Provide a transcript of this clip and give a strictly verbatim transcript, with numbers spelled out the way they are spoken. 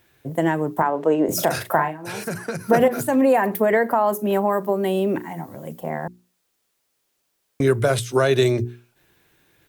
then I would probably start to cry almost. But if somebody on Twitter calls me a horrible name, I don't really care. Your best writing